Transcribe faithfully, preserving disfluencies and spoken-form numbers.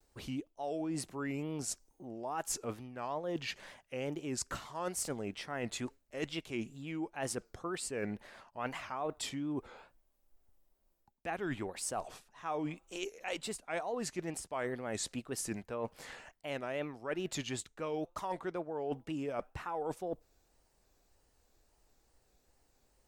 He always brings lots of knowledge and is constantly trying to educate you as a person on how to better yourself. How it, I just I always get inspired when I speak with Sinto, and I am ready to just go conquer the world, be a powerful